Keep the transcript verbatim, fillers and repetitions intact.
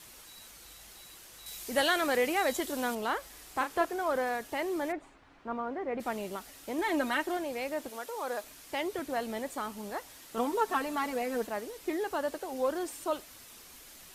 இதெல்லாம் நம்ம ரெடியாக வச்சுட்டு இருந்தாங்களா டக் டக்குன்னு ஒரு டென் மினிட்ஸ் நம்ம வந்து ரெடி பண்ணிடலாம். என்ன இந்த மேக்ரோனி வேகிறதுக்கு மட்டும் ஒரு டென் டு டுவெல் மினிட்ஸ் ஆகுங்க. ரொம்ப களி மாதிரி வேக விட்டுறாதீங்க. கிள்ளு பதத்துக்கு ஒரு சொல்